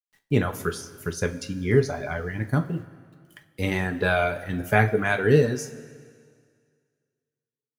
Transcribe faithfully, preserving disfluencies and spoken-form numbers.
You know, for s for seventeen years, I I ran a company, and, uh, and the fact of the matter is